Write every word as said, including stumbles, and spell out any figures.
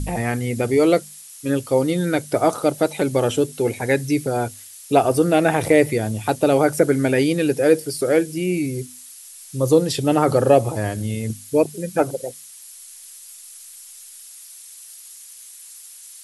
يعني ده بيقول لك من القوانين انك تأخر فتح الباراشوت والحاجات دي، فلا اظن انا هخاف يعني، حتى لو هكسب الملايين اللي اتقالت في السؤال دي ما اظنش ان انا هجربها يعني، برضه ان انت هتجربها.